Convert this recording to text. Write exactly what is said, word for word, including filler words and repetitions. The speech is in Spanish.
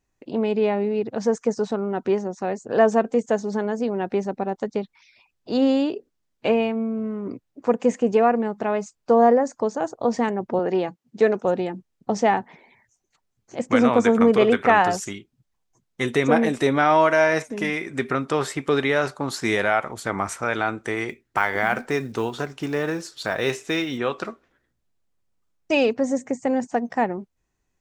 y me iría a vivir. O sea, es que esto es solo una pieza, ¿sabes? Las artistas usan así una pieza para taller. Y em, porque es que llevarme otra vez todas las cosas, o sea, no podría, yo no podría. O sea, es que son Bueno, de cosas muy pronto, de pronto delicadas. sí. El tema, Son, el tema ahora es sí. que de pronto sí podrías considerar, o sea, más adelante, Ujú. pagarte dos alquileres, o sea, este y otro. Sí, pues es que este no es tan caro.